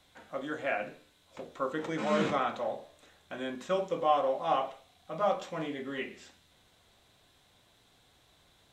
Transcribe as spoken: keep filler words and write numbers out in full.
of your head, perfectly horizontal, and then tilt the bottle up about twenty degrees.